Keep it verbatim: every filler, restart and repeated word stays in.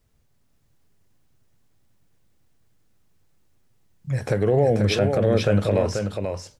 هي تجربة هي ومش تجربة هنكررها ومش تاني هنكررها تاني خلاص. خلاص.